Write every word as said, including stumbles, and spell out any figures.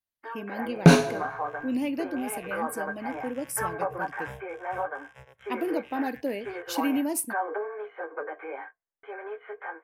हेमांगी वाडेकर पुन्हा एकदा तुम्हा सगळ्यांचं मनःपूर्वक स्वागत करते. आपण गप्पा मारतोय श्रीनिवास